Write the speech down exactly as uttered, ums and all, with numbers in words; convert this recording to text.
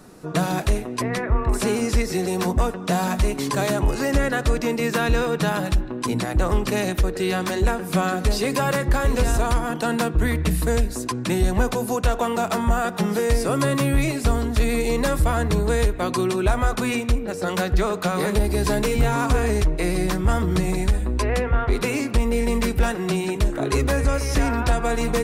Si silimu ota kaya muzine na kutindiza loda. And I don't care for the I'm in love again. She got a kind of salt on the pretty face. Niyemwe kuvuta kwanga amakumbe. So many reasons in a funny way. Pagulula magwini na sanga joka we. Yegeza niyawe eh mami. Believe me nilindi planina. Kalibe zo sinta balibe